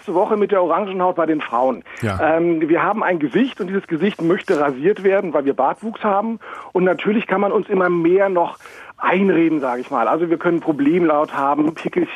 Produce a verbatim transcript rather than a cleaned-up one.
Woche mit der Orangenhaut bei den Frauen. Ja. Ähm, wir haben ein Gesicht und dieses Gesicht möchte rasiert werden, weil wir Bartwuchs haben. Und natürlich kann man uns immer mehr noch einreden, sage ich mal. Also wir können Problemlaut haben, Pickelchen